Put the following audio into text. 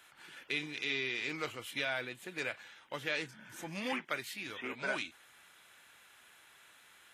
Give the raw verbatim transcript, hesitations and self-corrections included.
en, eh, en lo social, etcétera. O sea, es, fue muy parecido, sí, pero muy...